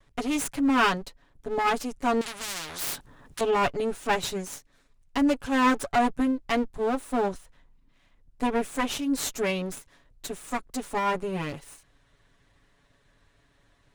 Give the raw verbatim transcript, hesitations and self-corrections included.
At his command the mighty thunder rolls, the lightning flashes, and the clouds open and pour forth their refreshing streams to fructify the earth.